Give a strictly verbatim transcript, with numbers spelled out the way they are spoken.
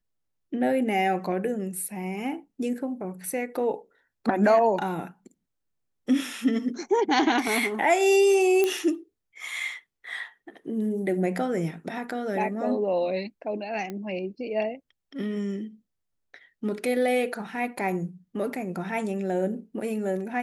Nơi nào có đường xá nhưng không có xe cộ, có Bản nhà đồ. ở. ấy. Được mấy câu rồi nhỉ? Ba câu rồi Ba đúng câu không? rồi, câu nữa là em Huế chị ấy. Ừm, Một cây lê có hai cành, mỗi cành có hai nhánh lớn, mỗi nhánh lớn có hai